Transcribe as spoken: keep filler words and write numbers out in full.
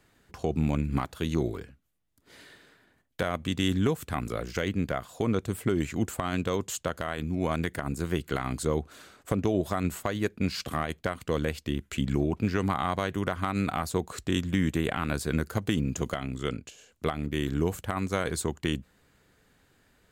Proben und Material. Da bei die Lufthansa jeden Tag hunderte Flüge utfallen dort, da gei nur an de ganze Weg lang so. Von doch an feierten Streiktag, da legt die Piloten schon mal Arbeit oder han, als auch die Lü, die anders in de Kabinen zugang sind. Blang die Lufthansa ist auch die